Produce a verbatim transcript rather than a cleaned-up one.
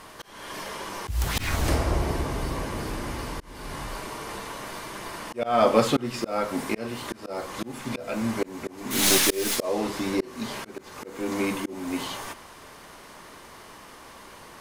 Ja, was soll ich sagen? Ehrlich gesagt, so viele Anwendungen im Modellbau sehe ich für das Gravel-Medium nicht.